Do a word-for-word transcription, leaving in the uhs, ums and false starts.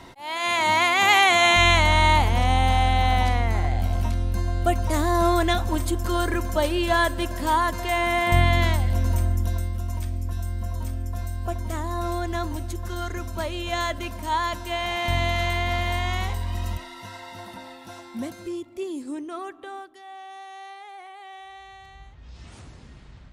पटाओ ना मुझको रुपया दिखा के, पटाओ ना मुझको रुपया दिखा के, मैं पीती हूँ नोटों